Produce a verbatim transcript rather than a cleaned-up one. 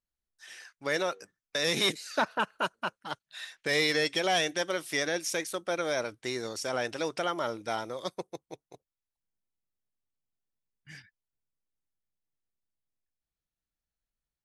Bueno, te, di- te diré que la gente prefiere el sexo pervertido, o sea, a la gente le gusta la maldad, ¿no?